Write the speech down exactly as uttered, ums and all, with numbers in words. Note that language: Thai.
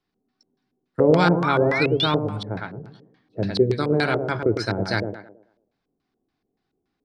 เพราะว่าภาวะซึมเศร้าของฉัน ฉันจึงต้องได้รับคำปรึกษาจาก